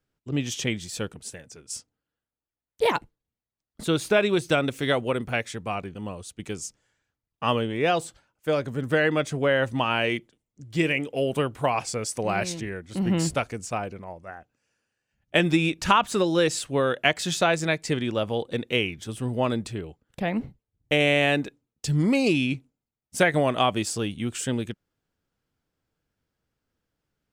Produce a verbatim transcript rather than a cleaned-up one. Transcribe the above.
let me just change these circumstances. Yeah. So a study was done to figure out what impacts your body the most, because I'm anybody else, I feel like I've been very much aware of my getting older process the last mm. year, just mm-hmm. being stuck inside and all that. And the tops of the list were exercise and activity level and age. Those were one and two. Okay. And to me, second one, obviously, you extremely could.